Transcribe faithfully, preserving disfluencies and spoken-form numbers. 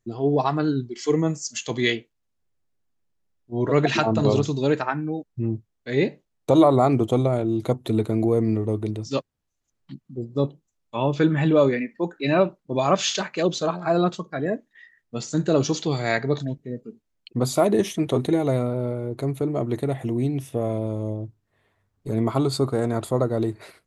اللي هو عمل بيرفورمانس مش طبيعي، والراجل اللي حتى عنده نظرته قصدي. اتغيرت عنه. مم. ايه. طلع اللي عنده، طلع الكبت اللي كان جواه من الراجل ده. بالظبط. بالظبط. فهو فيلم حلو قوي يعني، فوق يعني انا ما بعرفش احكي قوي بصراحه الحاجه اللي انا اتفرجت عليها، بس انت لو شفته هيعجبك موت كده كده. بس عادي قشطة، انت قلت لي على كام فيلم قبل كده حلوين، ف يعني محل ثقة يعني هتفرج عليه.